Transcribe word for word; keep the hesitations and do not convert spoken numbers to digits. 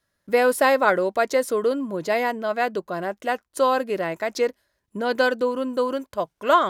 वेवसाय वाडोवपाचें सोडून म्हज्या ह्या नव्या दुकानांतल्या चोर गिरायकांचेर नदर दवरून दवरून थकलों हांव.